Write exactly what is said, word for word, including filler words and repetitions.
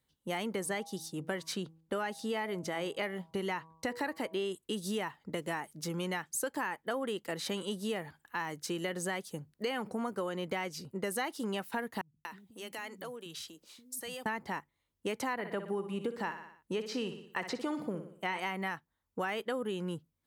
Yayin da zaki ke barci, dawaki ya rinjaye 'yar dila ta karkaɗe igiya daga jimina, suka ɗaure ƙarshen igiyar a jelar zakin, ɗayan kuma ga wani daji. Da zakin ya farka ya ga an ɗaure shi, sai ya fata ya tara dabbobi duka ya ce, a cikinku ‘ya'yana, wa ya ɗaure ni?